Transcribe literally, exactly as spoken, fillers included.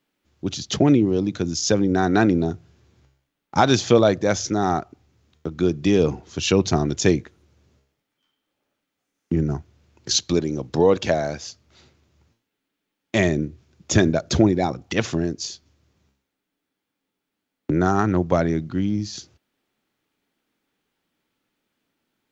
which is twenty really because it's seventy-nine ninety-nine. I just feel like that's not a good deal for Showtime to take. You know, splitting a broadcast and ten twenty dollars difference. Nah, nobody agrees.